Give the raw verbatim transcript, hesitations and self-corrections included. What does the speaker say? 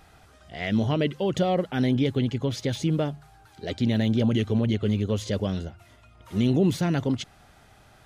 E, Mohamed Otar anaingia kwenye kikosi cha Simba, lakini anaingia moja kwa moja kwenye kikosi cha kwanza. Ni ngumu sana kwa